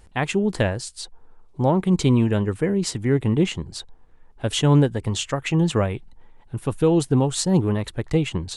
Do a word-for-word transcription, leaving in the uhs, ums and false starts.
Actual tests, long continued under very severe conditions, have shown that the construction is right and fulfills the most sanguine expectations.